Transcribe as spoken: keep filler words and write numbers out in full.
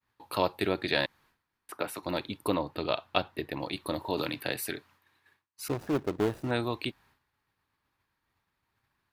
変わってるわけじゃないですか。そこのいっこの音が合っててもいっこのコードに対する。そうするとベースの動き